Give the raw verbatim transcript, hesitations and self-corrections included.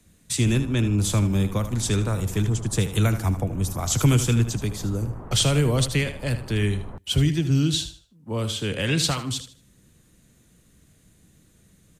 C N N-mændene, som øh, godt vil sælge dig et felthospital eller en kampvogn, hvis det var. Så kan man jo sælge lidt til begge sider. Ikke? Og så er det jo også der, at øh, så vidt det vides, vores øh, allesammens